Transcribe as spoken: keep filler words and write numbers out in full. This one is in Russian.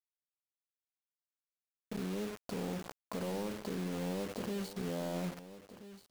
ютуб крот и его друзья